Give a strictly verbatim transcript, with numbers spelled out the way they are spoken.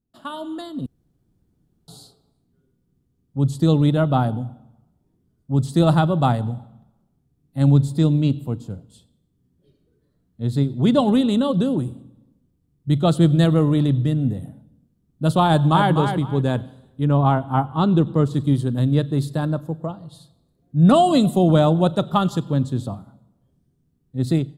How many of us would still read our Bible, would still have a Bible, and would still meet for church? You see, we don't really know, do we? Because we've never really been there. That's why I admire, admire those people that, you know, are, are under persecution and yet they stand up for Christ, knowing full well what the consequences are. You see,